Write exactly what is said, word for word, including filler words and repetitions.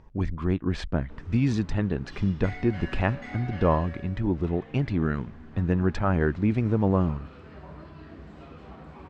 With great respect, these attendants conducted the cat and the dog into a little anteroom, and then retired, leaving them alone.